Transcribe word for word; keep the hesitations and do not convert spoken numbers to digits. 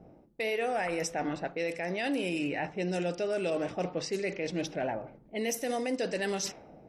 Pero ahí estamos, a pie de cañón y haciéndolo todo lo mejor posible, que es nuestra labor. En este momento tenemos